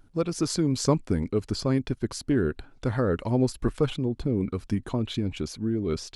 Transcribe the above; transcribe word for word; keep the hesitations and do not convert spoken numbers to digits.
Let us assume something of the scientific spirit, the hard, almost professional tone of the conscientious realist.